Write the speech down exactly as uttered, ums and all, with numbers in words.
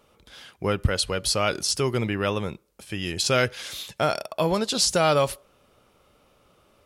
WordPress website, it's still going to be relevant for you. So uh, I want to just start off